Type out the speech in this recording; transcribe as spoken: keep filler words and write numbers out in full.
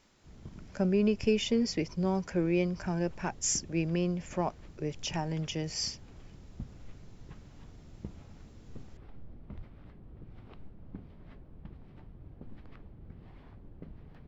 communications with North Korean counterparts remain fraught with challenges